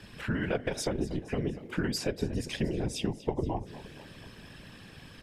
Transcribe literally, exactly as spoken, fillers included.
Plus la personne est diplômée, plus cette discrimination augmente.